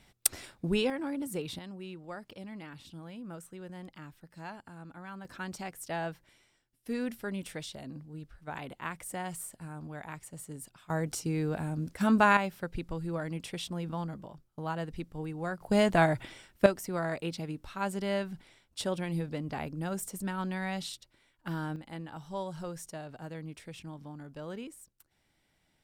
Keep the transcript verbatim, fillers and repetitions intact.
We are an organization. We work internationally, mostly within Africa, um, around the context of food for nutrition. We provide access um, where access is hard to um, come by for people who are nutritionally vulnerable. A lot of the people we work with are folks who are H I V positive, children who have been diagnosed as malnourished, um, and a whole host of other nutritional vulnerabilities.